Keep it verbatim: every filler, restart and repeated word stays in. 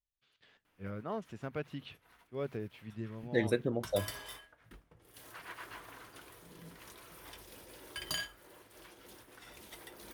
Et euh, non, c'était sympathique. Tu vois, t'as- tu vis des C'est moments. exactement ça.